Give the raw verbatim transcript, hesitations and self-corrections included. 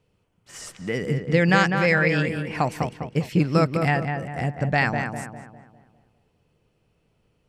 they're not very healthy if you look at, at the balance.